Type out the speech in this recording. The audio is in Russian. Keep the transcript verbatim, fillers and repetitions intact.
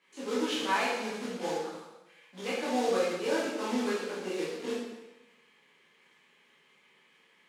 Вы вышиваете на футболках. Для кого вы это делаете, кому вы это продаете?